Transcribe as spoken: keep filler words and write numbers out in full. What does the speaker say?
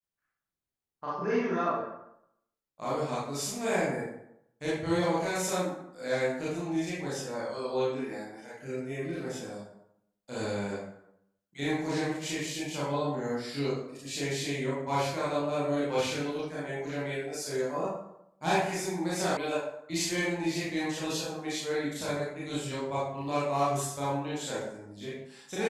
Haklı değil mi abi? Abi haklısın da yani. Hep böyle bakarsan yani kadın diyecek mesela o- olabilir yani. Mesela kadın diyebilir mesela. Eee benim kocam hiçbir şey için çabalamıyor. Şu hiçbir şey şey yok. Başka adamlar böyle başarılı olurken benim kocam yerinde sayıyor falan. Herkesin mesela ya da işverenin diyecek benim çalışanım iş böyle yükselmekte gözü yok. Bak bunlar daha hızlı ben bunu yükselttim diyecek. Senin